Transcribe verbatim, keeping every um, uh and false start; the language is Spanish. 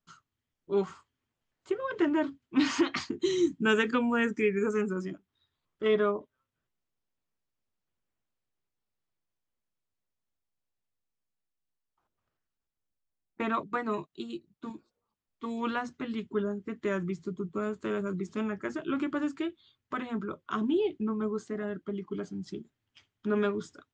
Uf, sí me voy a entender. No sé cómo describir esa sensación, pero Pero bueno, y tú, tú las películas que te has visto, tú todas te las has visto en la casa. Lo que pasa es que, por ejemplo, a mí no me gusta ir a ver películas en cine. No me gusta.